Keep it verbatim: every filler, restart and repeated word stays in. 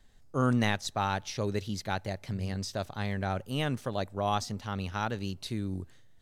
earn that spot, show that he's got that command stuff ironed out, and for like Ross and Tommy Hotovy to